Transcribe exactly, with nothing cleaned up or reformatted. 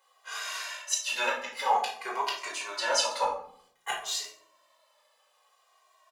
Si tu devais te décrire en quelques mots, qu'est-ce que tu nous dirais sur toi?